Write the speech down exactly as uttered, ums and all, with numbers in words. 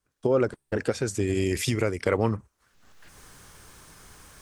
Toda la carcasa es de fibra de carbono.